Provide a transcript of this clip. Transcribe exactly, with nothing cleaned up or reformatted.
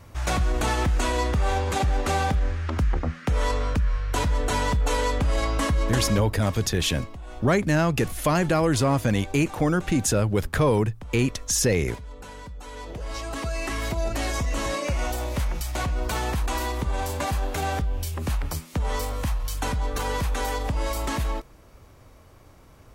There's no competition. Right now, get five dollars off any eight-corner pizza with code eight save.